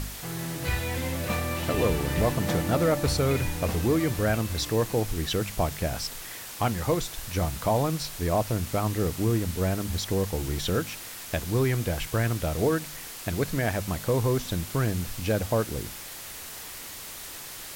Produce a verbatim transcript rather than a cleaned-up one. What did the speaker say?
Hello, and welcome to another episode of the William Branham Historical Research Podcast. I'm your host, John Collins, the author and founder of William Branham Historical Research at william dash branham dot org, and with me I have my co-host and friend, Jed Hartley.